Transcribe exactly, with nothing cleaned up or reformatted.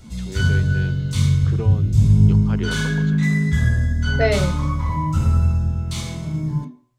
정해져 있는 그런 역할이었던 거죠. 네.